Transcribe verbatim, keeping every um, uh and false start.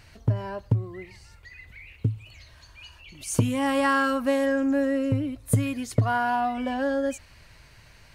bærbus. Nu siger jeg vel mødt til de spraglede